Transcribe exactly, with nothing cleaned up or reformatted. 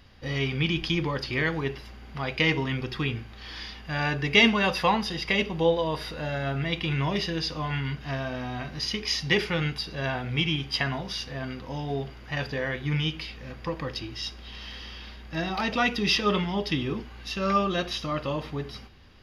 a MIDI keyboard here with my cable in between. Uh, the Game Boy Advance is capable of uh, making noises on uh, six different uh, MIDI channels, and all have their unique uh, properties. Uh, I'd like to show them all to you, so let's start off with